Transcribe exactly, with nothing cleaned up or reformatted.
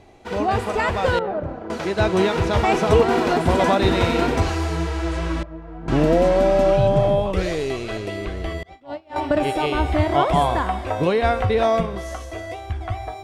Kita goyang sama-sama malam hari ini. Wow. Goyang bersama Verosta. Oh, oh. Goyang Dior.